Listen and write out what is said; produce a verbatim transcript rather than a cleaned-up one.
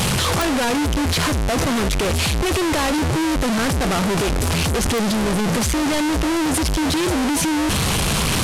और गाड़ी की छत पर पहुंच गए, लेकिन गाड़ी पूरी तरह तबाह हो गई। इसके बारे में मज़ीद तफसील जानने के लिए विजिट कीजिए बीबीसी न्यूज़।